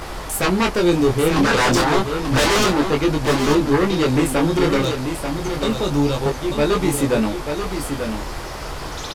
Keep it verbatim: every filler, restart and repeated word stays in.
ಸಮ್ಮತವೆಂದು ಹೇಳಿದ ರಾಜನು ಬಲೆಯನ್ನು ತೆಗೆದುಕೊಂಡು ದೋಣಿಯಲ್ಲಿ ಸಮುದ್ರದಲ್ಲಿ ಸಮುದ್ರ ಸ್ವಲ್ಪ ದೂರ ಹೋಗಿ ಬಲೆ ಬೀಸಿದನು ಬಲೆ ಬೀಸಿದನು